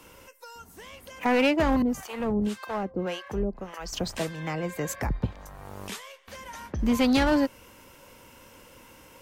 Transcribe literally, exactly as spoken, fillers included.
Agrega un estilo único a tu vehículo con nuestros terminales de escape. Diseñados